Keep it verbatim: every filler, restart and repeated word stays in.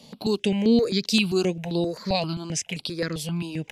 тому який вирок було ухвалено, наскільки я розумію.